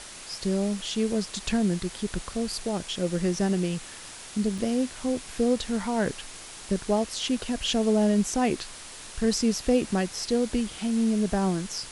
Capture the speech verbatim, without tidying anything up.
Still, she was determined to keep a close watch over his enemy, and a vague hope filled her heart that whilst she kept Chauvelin in sight, Percy's fate might still be hanging in the balance.